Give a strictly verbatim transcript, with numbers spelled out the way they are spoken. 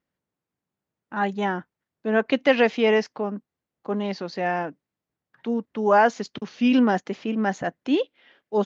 Ah, ya. Pero ¿a qué te refieres con, con eso? O sea, ¿tú, tú haces, tú filmas, te filmas a ti?